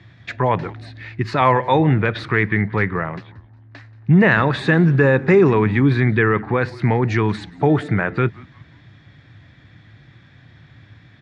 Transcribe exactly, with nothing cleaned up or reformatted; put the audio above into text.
products. It's our own web scraping playground. Now send the payload using the requests module's post method